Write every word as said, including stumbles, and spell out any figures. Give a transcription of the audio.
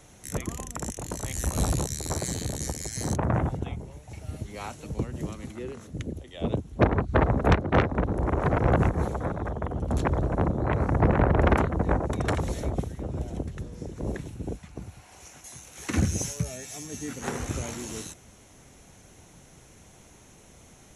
Thanks. Thanks, buddy. You got the board? You want me to get it? I got it. Alright, I'm going to keep it on the side of this.